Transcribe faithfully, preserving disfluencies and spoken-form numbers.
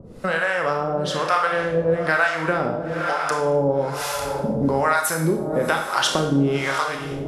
Ere, ba, sorotapenen garaiura ondo gogoratzen du, eta aspaldi gertatu